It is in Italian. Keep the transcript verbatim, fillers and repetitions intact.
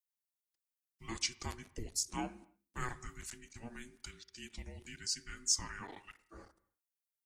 La città di Potsdam perde definitivamente il titolo di residenza reale.